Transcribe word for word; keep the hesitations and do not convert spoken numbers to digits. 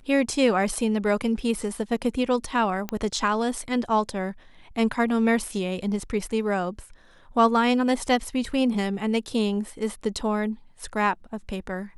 Here too are seen the broken pieces of a cathedral tower with a chalice and altar, and Cardinal Mercier in his priestly robes, while lying on the steps between him and the kings is the torn scrap of paper.